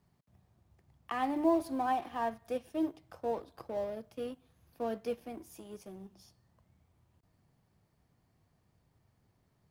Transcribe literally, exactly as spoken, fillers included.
Animals might have different coat quality for different seasons.